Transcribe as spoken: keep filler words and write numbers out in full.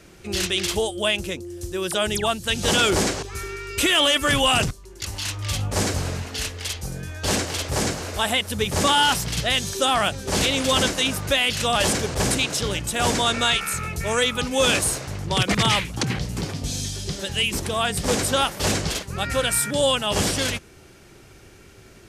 and been caught wanking. There was only one thing to do. Kill everyone! I had to be fast and thorough. Any one of these bad guys could potentially tell my mates, or even worse, my mum. But these guys were tough. I could have sworn I was shooting